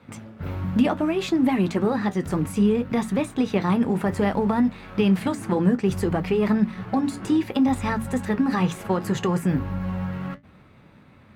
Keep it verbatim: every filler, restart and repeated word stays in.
Die Operation Veritable hatte zum Ziel, das westliche Rheinufer zu erobern, den Fluss womöglich zu überqueren und tief in das Herz des Dritten Reichs vorzustoßen.